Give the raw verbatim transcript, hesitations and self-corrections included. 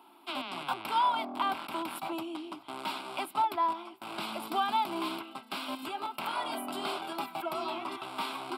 I'm going at full speed. It's my life, it's what I need. Yeah, my body's to the floor.